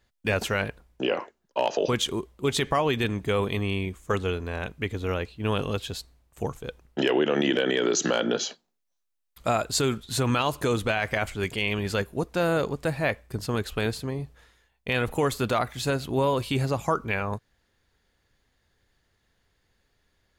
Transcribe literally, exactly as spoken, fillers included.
That's right. Yeah, awful. Which which they probably didn't go any further than that because they're like, you know what, let's just forfeit. Yeah, we don't need any of this madness. Uh, so so Mouth goes back after the game and he's like, what the what the heck? Can someone explain this to me? And of course the doctor says, well, he has a heart now.